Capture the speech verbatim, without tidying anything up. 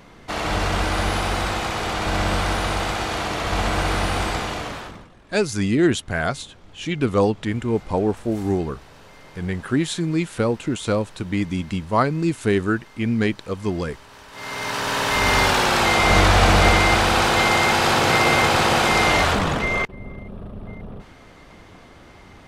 As the years passed, she developed into a powerful ruler, and increasingly felt herself to be the divinely favored inmate of the lake.